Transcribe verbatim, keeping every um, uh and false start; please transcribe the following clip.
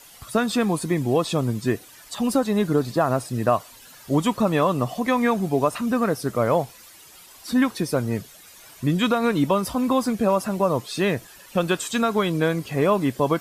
부산시의 모습이 무엇이었는지 청사진이 그려지지 않았습니다. 오죽하면 허경영 후보가 삼 등을 했을까요? 칠육칠사님, 민주당은 이번 선거 승패와 상관없이 현재 추진하고 있는 개혁 입법을